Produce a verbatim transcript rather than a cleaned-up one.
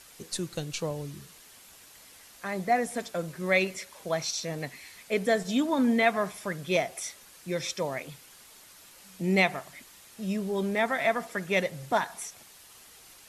to control you? I, that is such a great question. It does. You will never forget your story. Never. You will never, ever forget it. But